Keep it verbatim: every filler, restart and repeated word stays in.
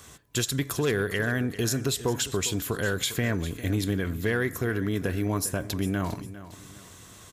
Just to be clear, Aaron isn't the spokesperson for Eric's family, and he's made it very clear to me that he wants that to be known.